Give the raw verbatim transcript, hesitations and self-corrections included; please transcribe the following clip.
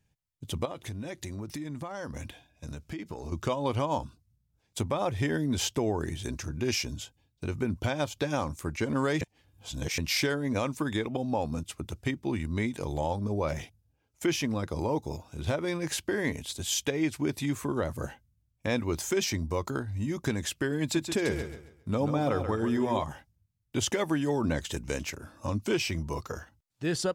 It's about connecting with the environment and the people who call it home. It's about hearing the stories and traditions that have been passed down for generations and sharing unforgettable moments with the people you meet along the way. Fishing like a local is having an experience that stays with you forever. And with Fishing Booker, you can experience it too, no, no matter, matter where, where you are. Discover your next adventure on Fishing Booker. This up